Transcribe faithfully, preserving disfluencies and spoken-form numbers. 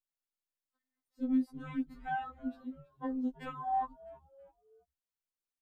There is no count on the dawn.